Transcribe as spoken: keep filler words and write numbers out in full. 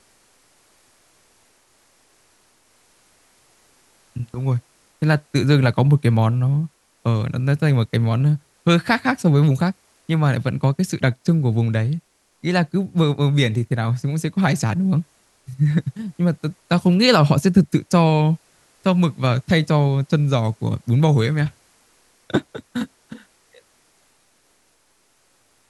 Ừm, đúng rồi. Thế là tự dưng là có một cái món nó ờ, nó nó thành một cái món, ơ, hơi khác khác so với vùng khác, nhưng mà lại vẫn có cái sự đặc trưng của vùng đấy. Ý là cứ bờ bờ biển thì thế nào cũng sẽ có hải sản, đúng không? Nhưng mà t tao không nghĩ là họ sẽ thực sự cho cho mực vào thay cho chân giò của bún bò Huế mày ạ.